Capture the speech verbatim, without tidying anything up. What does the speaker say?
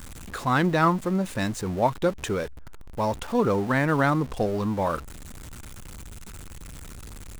He climbed down from the fence and walked up to it, while Toto ran around the pole and barked.